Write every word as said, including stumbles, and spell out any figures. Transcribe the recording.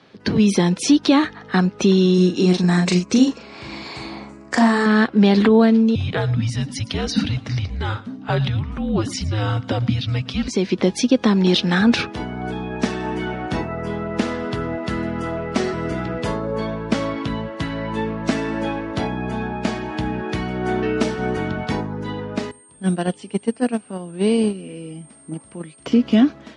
tohizantsika amin'ity herinandro ity. Ka mialohan'ny anohizantsika azy Fredilina aleo aloha asiana tamirina kely izay vitantsika tamin'ny herinandro. Nambarantsika teto raha fa hoe ny politika